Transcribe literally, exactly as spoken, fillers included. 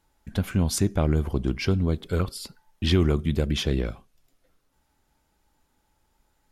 fut influencé par l'œuvre de John Whitehurst, géologue du Derbyshire.